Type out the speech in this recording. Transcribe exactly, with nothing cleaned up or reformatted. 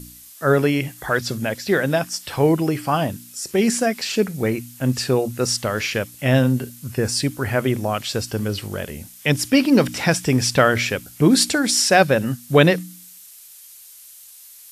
early parts of next year, and that's totally fine. SpaceX should wait until the Starship and the Super Heavy launch system is ready. And speaking of testing Starship, Booster seven, when it